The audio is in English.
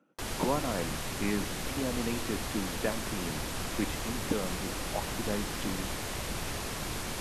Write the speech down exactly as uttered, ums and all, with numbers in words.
Guanine is deaminated to xanthine, which in turn is oxidized to